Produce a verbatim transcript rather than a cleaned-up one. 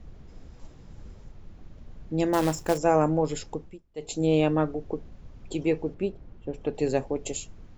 Мне мама сказала, можешь купить, точнее, я могу куп- тебе купить все, что ты захочешь.